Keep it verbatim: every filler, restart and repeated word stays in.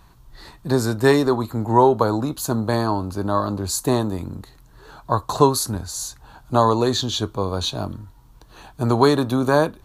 It is a day that we can grow by leaps and bounds in our understanding, our closeness, and our relationship of Hashem. And the way to do that